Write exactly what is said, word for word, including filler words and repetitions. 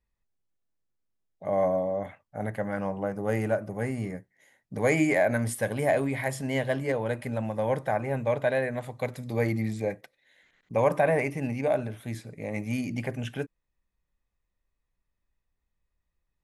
اه انا كمان والله دبي، لا دبي، دبي انا مستغليها قوي، حاسس ان هي غاليه، ولكن لما دورت عليها أنا دورت عليها لان انا فكرت في دبي دي بالذات. دورت عليها لقيت ان دي بقى اللي رخيصه، يعني دي دي كانت مشكلة.